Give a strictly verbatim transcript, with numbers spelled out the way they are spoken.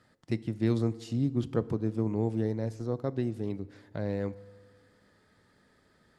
ter que ver os antigos para poder ver o novo, e aí nessas eu acabei vendo é,